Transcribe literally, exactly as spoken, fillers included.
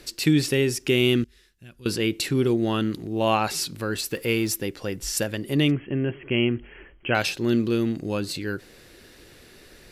Tuesday's game, that was a two to one loss versus the A's. They played seven innings in this game. Josh Lindblom was your